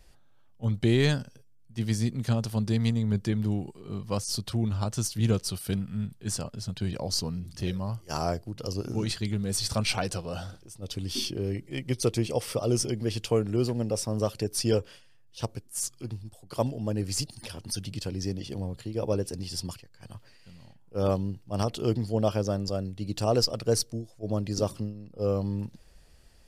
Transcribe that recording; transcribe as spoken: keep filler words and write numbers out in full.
und B, die Visitenkarte von demjenigen, mit dem du äh, was zu tun hattest, wiederzufinden, ist, ist natürlich auch so ein Thema. Ja, gut, also wo ich regelmäßig dran scheitere. Ist natürlich, äh, gibt es natürlich auch für alles irgendwelche tollen Lösungen, dass man sagt, jetzt hier, ich habe jetzt irgendein Programm, um meine Visitenkarten zu digitalisieren, die ich irgendwann mal kriege, aber letztendlich, das macht ja keiner. Genau. Ähm, man hat irgendwo nachher sein, sein digitales Adressbuch, wo man die Sachen ähm,